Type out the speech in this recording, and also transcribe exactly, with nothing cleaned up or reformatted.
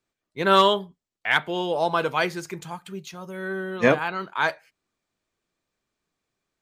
you know, Apple, all my devices can talk to each other. Yep. Like, I don't, I,